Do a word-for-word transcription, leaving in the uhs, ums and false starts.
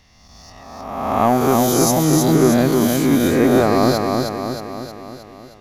à environ soixante-dix kilomètres au sud de Zaglara.